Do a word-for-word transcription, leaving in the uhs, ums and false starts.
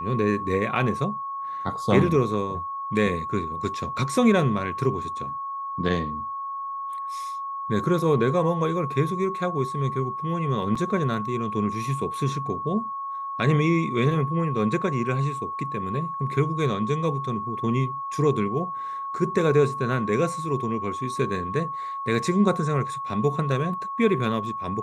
내, 내 안에서 예를 각성. 들어서 네, 그죠, 그렇죠. 각성이라는 말 들어보셨죠? 네. 네, 그래서 내가 뭔가 이걸 계속 이렇게 하고 있으면 결국 부모님은 언제까지 나한테 이런 돈을 주실 수 없으실 거고, 아니면 이, 왜냐면 부모님도 언제까지 일을 하실 수 없기 때문에, 그럼 결국에는 언젠가부터는 뭐 돈이 줄어들고, 그때가 되었을 때 난 내가 스스로 돈을 벌 수 있어야 되는데, 내가 지금 같은 생활을 계속 반복한다면, 특별히 변화 없이 반복